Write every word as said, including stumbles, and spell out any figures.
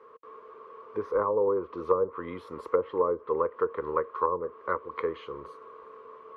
This alloy is designed for use in specialized electric and electronic applications.